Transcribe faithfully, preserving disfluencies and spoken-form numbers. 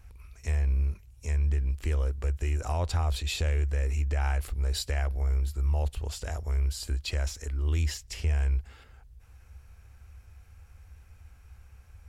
and and didn't feel it, but the autopsy showed that he died from those stab wounds, the multiple stab wounds to the chest, at least ten.